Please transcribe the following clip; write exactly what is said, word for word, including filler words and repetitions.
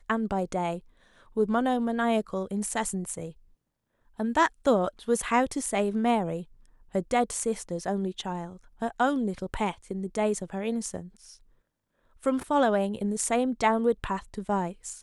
and by day, with monomaniacal incessancy. And that thought was how to save Mary, her dead sister's only child, her own little pet in the days of her innocence, from following in the same downward path to vice.